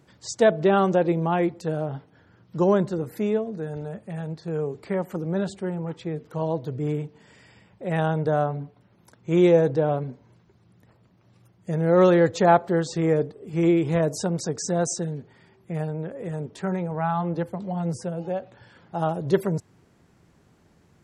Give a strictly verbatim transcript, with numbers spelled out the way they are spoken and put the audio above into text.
stepped down that he might uh, go into the field and and to care for the ministry in which he had called to be. And um, he had, um, in earlier chapters, he had he had some success in in, in turning around different ones uh, that uh, different